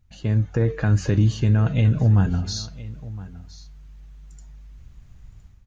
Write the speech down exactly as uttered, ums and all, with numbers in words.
Agente cancerígeno en humanos.